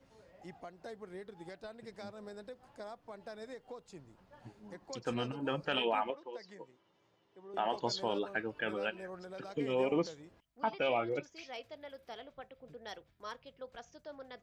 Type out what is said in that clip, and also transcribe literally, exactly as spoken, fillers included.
ఈ పంట ఇప్పుడు రేటు దిగటానికి కారణం ఏంటంటే క్రాప్ పంట అనేది ఎక్కువ వచ్చింది, ఎక్కువ తగ్గింది. రైతన్నలు తలలు పట్టుకుంటున్నారు. మార్కెట్ లో ప్రస్తుతం ఉన్న